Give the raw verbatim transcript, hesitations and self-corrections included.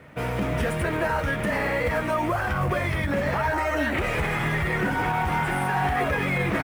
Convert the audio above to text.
Just another day in the world we live. I need a hero to save me.